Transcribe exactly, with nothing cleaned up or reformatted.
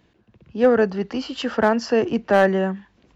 евро две тысячи франция италия